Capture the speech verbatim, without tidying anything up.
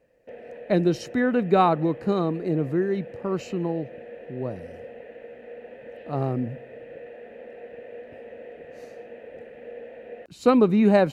And the Spirit of God will come in a very personal way. Um, some of you have